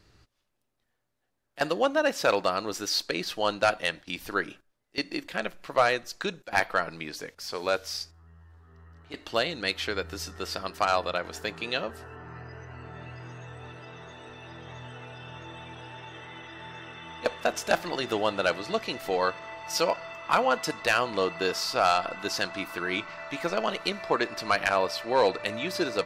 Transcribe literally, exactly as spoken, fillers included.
And the one that I settled on was this space one dot M P three. It, it kind of provides good background music, so let's hit play and make sure that this is the sound file that I was thinking of. Yep, that's definitely the one that I was looking for. So I want to download this uh, this M P three because I want to import it into my Alice world and use it as a